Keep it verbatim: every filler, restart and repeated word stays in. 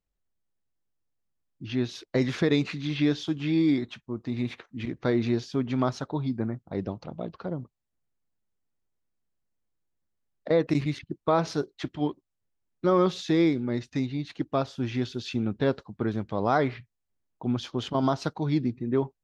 Gesso. É diferente de gesso de. Tipo, tem gente que ge- faz gesso de massa corrida, né? Aí dá um trabalho do caramba. É, tem gente que passa, tipo. Não, eu sei, mas tem gente que passa o gesso assim no teto, como, por exemplo, a laje, como se fosse uma massa corrida, entendeu?